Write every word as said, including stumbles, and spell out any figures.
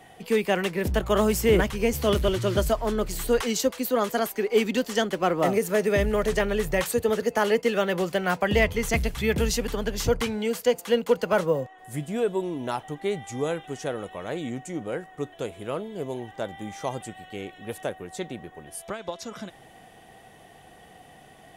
কি ওই কারণে গ্রেফতার করা হয়েছে নাকি গাইস তলে তলে চলতেছে অন্য কিছু। সো এই সব কিছুর আনসার আজকে এই ভিডিওতে জানতে পারবা। And guys bye the way I am not a journalist, that's why তোমাদেরকে তালের তেল বানায় বলতে না পারলে অ্যাট লিস্ট একটা ক্রিয়েটর হিসেবে তোমাদেরকে শর্টিং নিউজটা এক্সপ্লেইন করতে পারবো। ভিডিও এবং নাটকে জুয়ার প্রচারণা করায় ইউটিউবার প্রত্যয় হিরণ এবং তার দুই সহযোগীকে গ্রেফতার করেছে ডিবি পুলিশ। প্রায় বছরখানেক